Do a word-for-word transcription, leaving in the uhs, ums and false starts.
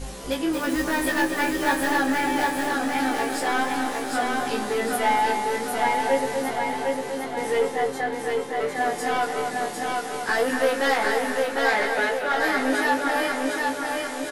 लेकिन मुझे तो ऐसा लगता है कि अगर हमें अगर हमें हमेशा हम रिजल्ट अच्छा रिजल्ट अच्छा अच्छा आयुर्वेदा है आयुर्वेदा है हमेशा हमेशा